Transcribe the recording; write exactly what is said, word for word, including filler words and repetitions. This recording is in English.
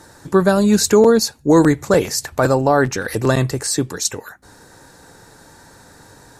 SuperValu stores were replaced by the larger Atlantic Superstore.